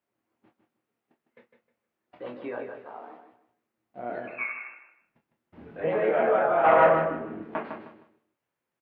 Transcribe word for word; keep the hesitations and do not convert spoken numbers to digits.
Thank you, High Power. All right. Thank you, High Power.